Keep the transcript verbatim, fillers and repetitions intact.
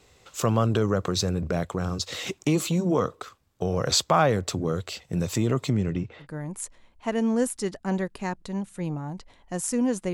from underrepresented backgrounds. If you work or aspire to work in the theater community, had enlisted under Captain Fremont as soon as they